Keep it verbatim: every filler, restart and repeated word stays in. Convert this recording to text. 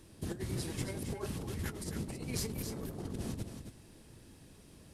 Very easy to transport.